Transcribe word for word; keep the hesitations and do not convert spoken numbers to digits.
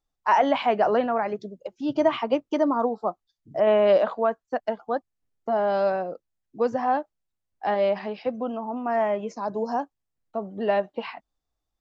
اقل حاجه، الله ينور عليكي، بيبقى في كده حاجات كده معروفه. آه، اخوات اخوات آه، جوزها آه، هيحبوا ان هم يساعدوها. طب لا، في حد